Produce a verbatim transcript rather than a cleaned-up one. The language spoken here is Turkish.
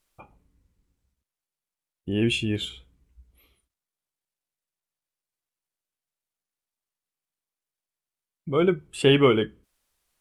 İyi bir şiir. Böyle şey böyle